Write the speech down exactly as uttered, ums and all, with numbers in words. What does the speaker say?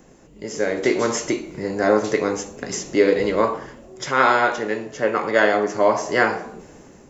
It's like you take one stick and the other one take one like spear then you all charge and then try to knock the guy off his horse ya